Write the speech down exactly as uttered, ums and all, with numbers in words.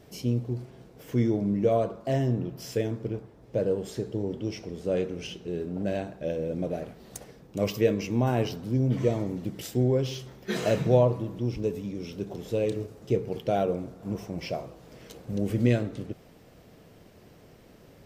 cinco foi o melhor ano de sempre para o setor dos cruzeiros na Madeira. Nós tivemos mais de um milhão de pessoas a bordo dos navios de cruzeiro que aportaram no Funchal. O movimento de